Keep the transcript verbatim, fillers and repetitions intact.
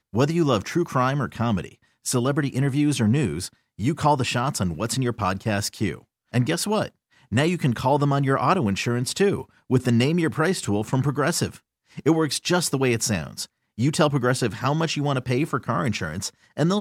Whether you love true crime or comedy, celebrity interviews or news, you call the shots on what's in your podcast queue. And guess what? Now you can call them on your auto insurance too with the Name Your Price tool from Progressive. It works just the way it sounds. You tell Progressive how much you want to pay for car insurance, and they'll